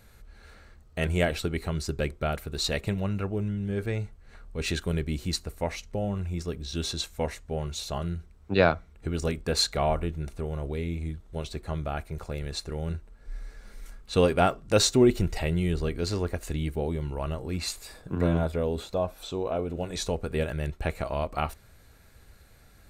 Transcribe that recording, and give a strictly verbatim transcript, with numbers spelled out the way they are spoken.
and he actually becomes the big bad for the second Wonder Woman movie, which is going to be, he's the firstborn, he's like Zeus's firstborn son. Yeah. Who was like discarded and thrown away, who wants to come back and claim his throne. So like that, this story continues. Like this is like a three volume run at least, mm-hmm. Brian Azzarello's stuff. So I would want to stop it there and then pick it up after.